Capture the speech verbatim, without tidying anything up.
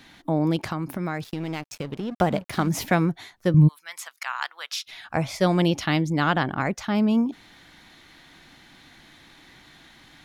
only come from our human activity, but it comes from the movements of God, which are so many times not on our timing.